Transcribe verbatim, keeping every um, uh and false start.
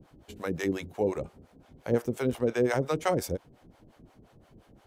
my daily quota. I have to finish my day. I have no choice. I